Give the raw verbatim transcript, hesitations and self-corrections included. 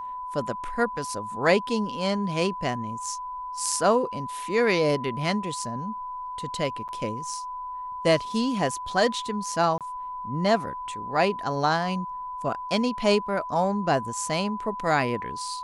for the purpose of raking in halfpennies. So infuriated Henderson, to take a case, that he has pledged himself never to write a line for any paper owned by the same proprietors.